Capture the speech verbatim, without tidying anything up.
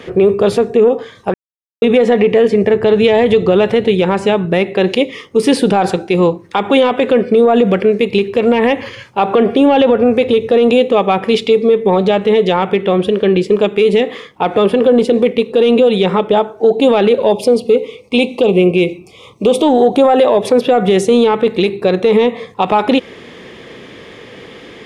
नियुक्त कर सकते हो। अगर कोई भी ऐसा डिटेल्स इंटर कर दिया है जो गलत है तो यहाँ से आप बैक करके उसे सुधार सकते हो। आपको यहाँ पे कंटिन्यू वाले बटन पे क्लिक करना है। आप कंटिन्यू वाले बटन पे क्लिक करेंगे तो आप आखिरी स्टेप में पहुँच जाते हैं जहाँ पे टर्म्स एंड कंडीशन का पेज है। आप टर्म्स एंड कंडीशन पे टिक करेंगे और यहाँ पे आप ओके वाले ऑप्शंस पे क्लिक कर देंगे। दोस्तों ओके वाले ऑप्शंस पे आप जैसे ही यहाँ पे क्लिक करते हैं आप आखिरी